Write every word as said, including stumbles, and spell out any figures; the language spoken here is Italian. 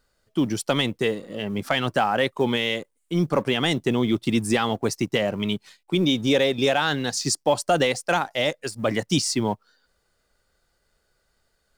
Tu giustamente eh, mi fai notare come impropriamente noi utilizziamo questi termini, quindi dire l'Iran si sposta a destra è sbagliatissimo.